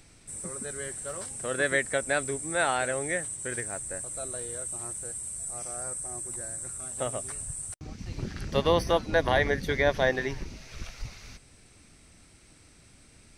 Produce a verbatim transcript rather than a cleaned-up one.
थोड़ी देर वेट करो, थोड़ी देर वेट करते हैं। आप धूप में आ रहे होंगे फिर दिखाते हैं, पता लगेगा कहाँ से आ रहा है और कहाँ को जाएगा। तो दोस्तों अपने भाई मिल चुके हैं फाइनली।